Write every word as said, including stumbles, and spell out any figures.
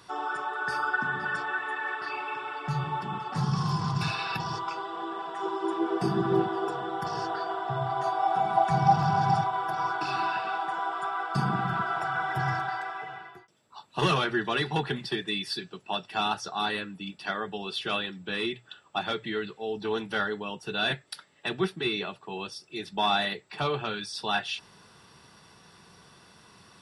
Hello everybody, welcome to the Super Podcast. I am the terrible Australian Bede. I hope you're all doing very well today. And with me, of course, is my co-host slash